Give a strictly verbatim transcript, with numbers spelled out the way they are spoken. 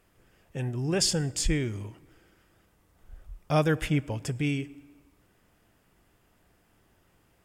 and listen to other people, to be